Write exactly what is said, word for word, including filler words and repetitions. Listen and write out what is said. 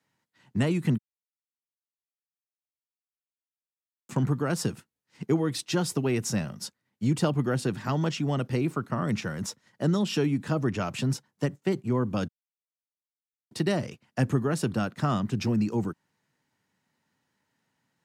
Now you can from Progressive. It works just the way it sounds. You tell Progressive how much you want to pay for car insurance, and they'll show you coverage options that fit your budget. Today at Progressive dot com to join the over